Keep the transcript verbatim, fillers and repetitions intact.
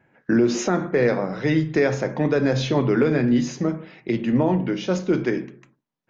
Le Saint-Père réitère sa condamnation de l'onanisme et du manque de chasteté.